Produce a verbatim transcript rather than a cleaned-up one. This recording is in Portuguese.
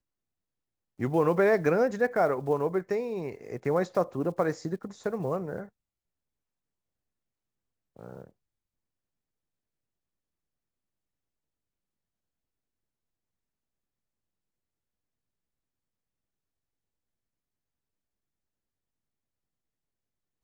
E o bonobo ele é grande, né, cara? O bonobo ele tem, ele tem uma estatura parecida com a do ser humano, né? É.